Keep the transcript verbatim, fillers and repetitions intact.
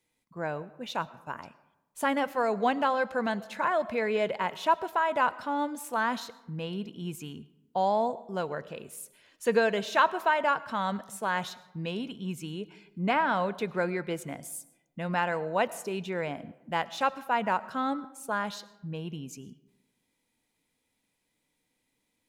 grow with Shopify. Sign up for a one dollar per month trial period at shopify.com slash made easy, all lowercase. So go to shopify.com slash made easy now to grow your business, no matter what stage you're in. That's shopify.com slash made easy.